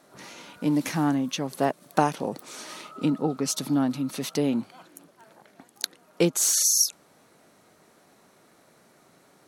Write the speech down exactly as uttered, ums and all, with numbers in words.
in the carnage of that battle in August of nineteen fifteen. It's